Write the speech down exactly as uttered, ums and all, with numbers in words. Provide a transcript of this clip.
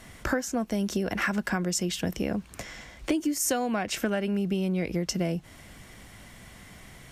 personal thank you and have a conversation with you. Thank you so much for letting me be in your ear today.